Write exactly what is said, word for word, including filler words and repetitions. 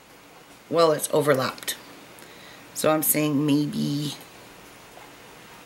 well, it's overlapped. So I'm saying maybe